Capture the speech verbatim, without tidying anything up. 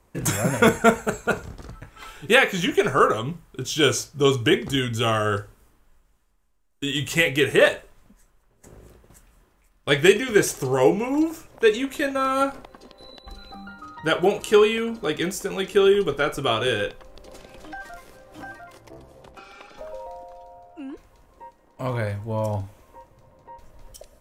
Yeah, because you can hurt them. It's just those big dudes are... You can't get hit. Like, they do this throw move that you can, uh... that won't kill you, like, instantly kill you, but that's about it. Okay, well...